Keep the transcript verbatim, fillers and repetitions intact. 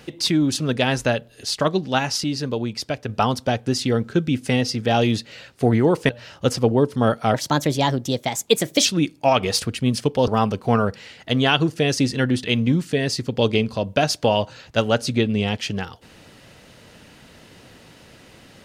To some of the guys that struggled last season, but we expect to bounce back this year and could be fantasy values for your fan. Let's have a word from our, our sponsors, Yahoo D F S. It's officially August, which means football is around the corner, and Yahoo Fantasy has introduced a new fantasy football game called Best Ball that lets you get in the action now.